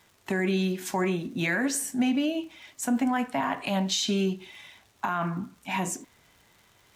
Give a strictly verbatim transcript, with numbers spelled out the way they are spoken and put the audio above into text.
thirty, forty years, maybe, something like that. And she um, has